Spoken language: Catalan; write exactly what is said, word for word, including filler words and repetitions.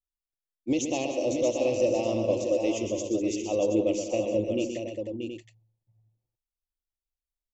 Més tard es va traslladar amb els mateixos estudis a la Universitat de Munic.